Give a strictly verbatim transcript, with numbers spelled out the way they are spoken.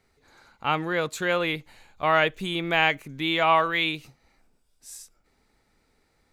I'm real Trilly. R I P Mac D R E.